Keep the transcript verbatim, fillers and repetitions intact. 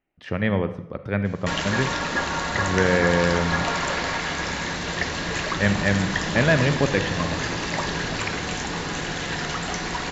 שונים, אבל הטרנדים אותם טרנדים, והם, הם, אין להם רים פרוטקשן ממש.